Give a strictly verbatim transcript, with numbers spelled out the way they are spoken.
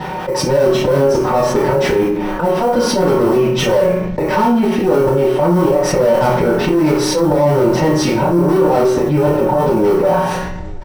Marriage bands across the country, I felt a sort of relieved joy, the kind you feel when you finally exhale after a period so long and intense you hadn't realized that you had been holding your breath.